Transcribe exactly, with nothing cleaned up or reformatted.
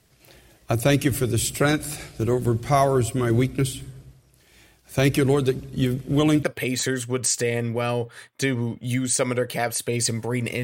I thank you for the strength that overpowers my weakness. Thank you, Lord, that you're willing. The Pacers would stand well to use some of their cap space and bring in